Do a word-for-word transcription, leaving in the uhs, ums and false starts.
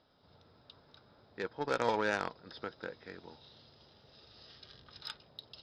Yeah, pull that all the way out, inspect that cable.